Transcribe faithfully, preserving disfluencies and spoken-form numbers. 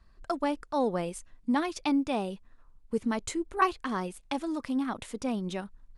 awake always, night and day, with my two bright eyes ever looking out for danger.